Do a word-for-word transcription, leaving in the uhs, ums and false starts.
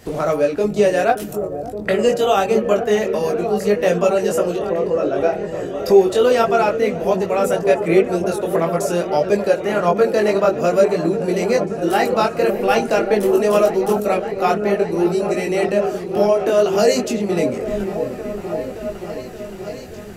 तुम्हारा वेलकम किया जा रहा। एंड चलो आगे बढ़ते हैं और बिल्कुल ये टेम्पर जैसा मुझे थोड़ा थोड़ा लगा, तो चलो यहाँ पर आते हैं। एक बहुत ही बड़ा सा का क्रेट मिलता है, इसको फटाफट से ओपन करते हैं और ओपन करने के बाद भर भर के लूट मिलेंगे। लाइक बात करें फ्लाइंग कारपेट, उड़ने वाला दो दो कारपेट, ग्रोविंग ग्रेनेड, पोर्टल, हर एक चीज मिलेंगे।